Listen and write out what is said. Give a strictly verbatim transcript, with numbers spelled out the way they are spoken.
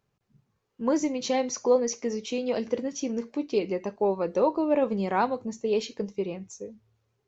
Мы замечаем склонность к изучению альтернативных путей для такого договора вне рамок настоящей Конференции.